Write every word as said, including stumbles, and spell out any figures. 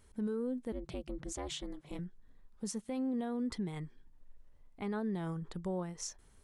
The mood that had taken possession of him was a thing known to men and unknown to boys.